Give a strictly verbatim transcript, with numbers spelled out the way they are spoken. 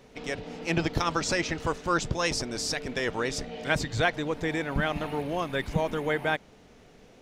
Get into the conversation for first place in this second day of racing. And that's exactly what they did in round number one. They clawed their way back.